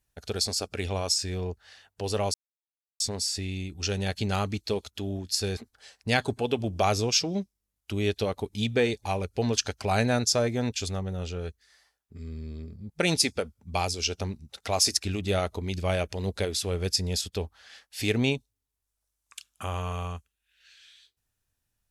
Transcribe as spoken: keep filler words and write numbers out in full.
na ktoré som sa prihlásil. Pozeral som si už aj nejaký nábytok tu, cez nejakú podobu bazošu. Tu je to ako eBay, ale pomlčka Kleinanzeigen, čo znamená, že v princípe bázo, že tam klasickí ľudia ako my dvaja ponúkajú svoje veci, nie sú to firmy. A